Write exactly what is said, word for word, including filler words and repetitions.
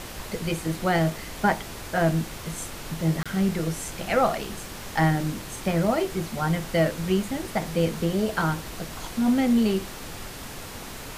this as well, but um, the high dose steroids. Um, steroids is one of the reasons that they, they are commonly